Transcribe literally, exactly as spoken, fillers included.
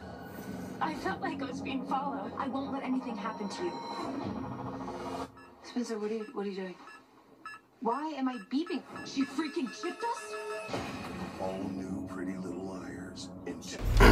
I felt like I was being followed. I won't let anything happen to you. Spencer, what are you, what are you doing? Why am I beeping? She freaking chipped us? All new Pretty Little Liars. In